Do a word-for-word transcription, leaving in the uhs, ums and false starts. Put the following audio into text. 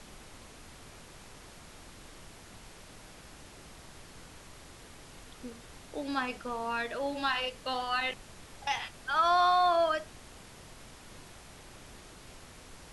Oh my god, oh my god. Oh,